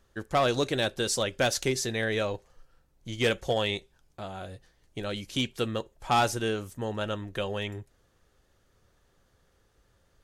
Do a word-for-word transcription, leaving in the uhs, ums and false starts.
you're probably looking at this like best case scenario, you get a point, uh, you know, you keep the mo- positive momentum going.